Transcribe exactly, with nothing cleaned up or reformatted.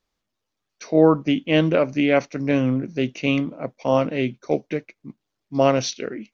Toward the end of the afternoon they came upon a Coptic monastery.